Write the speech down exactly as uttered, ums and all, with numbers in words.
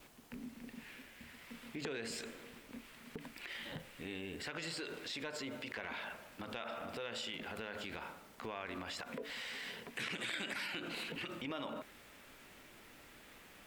以上です。えー、昨日しがつついたちからまた新しい働きが加わりました。今の